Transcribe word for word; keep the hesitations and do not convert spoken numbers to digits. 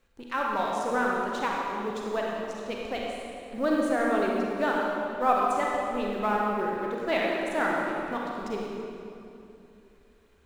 The outlaws surrounded the chapel in which the wedding was to take place, and when the ceremony was begun, Robin stepped between the bride and groom and declared that the ceremony would not continue.